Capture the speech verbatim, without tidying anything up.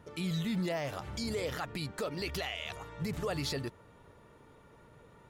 Et lumière, il est rapide comme l'éclair. Déploie à l'échelle de